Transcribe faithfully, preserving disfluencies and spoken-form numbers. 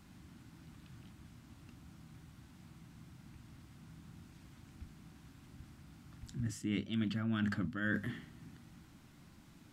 Let's see an image I want to convert.